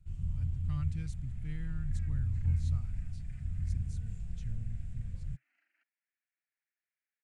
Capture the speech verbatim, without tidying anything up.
Let the contest be fair and square on both sides, said Smith, the chairman of the